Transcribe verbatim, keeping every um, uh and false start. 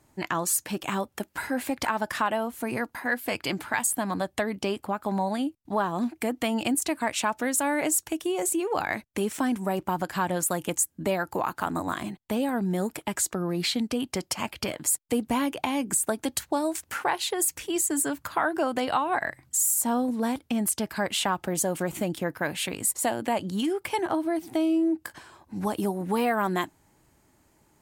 else pick out the perfect avocado for your perfect impress them on the third date guacamole? Well, good thing Instacart shoppers are as picky as you are. They find ripe avocados like it's their guac on the line. They are milk expiration date detectives. They bag eggs like the twelve precious pieces of cargo they are. So let Instacart shoppers overthink your groceries so that you can overthink what you'll wear on that